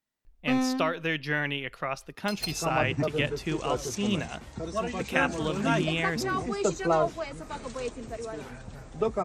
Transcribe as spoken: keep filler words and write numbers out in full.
and start their journey across the countryside to get to Alcina, the capital of the Mieres.